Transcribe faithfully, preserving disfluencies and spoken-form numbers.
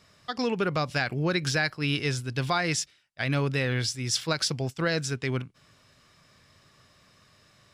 Talk a little bit about that. What exactly is the device? I know there's these flexible threads that they would